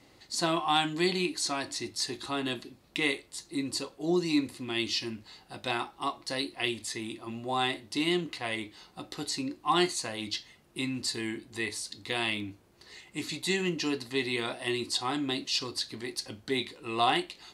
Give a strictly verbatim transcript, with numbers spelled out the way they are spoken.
So I'm really excited to kind of get into all the information about Update eighty and why D M K are putting Ice Age into this game. If you do enjoy the video at any time, make sure to give it a big like.